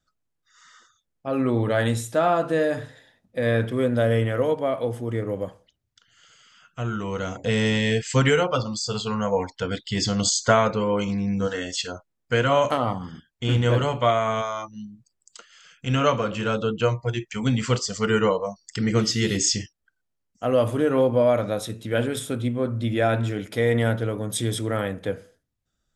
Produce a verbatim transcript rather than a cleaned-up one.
Allora, in estate eh, tu vuoi andare in Europa o fuori Europa? Allora, eh, fuori Europa sono stato solo una volta perché sono stato in Indonesia, però Ah, in mm, bello. Europa, in Europa ho girato già un po' di più, quindi forse fuori Europa, che mi consiglieresti? Allora, fuori Europa, guarda, se ti piace questo tipo di viaggio, il Kenya te lo consiglio sicuramente.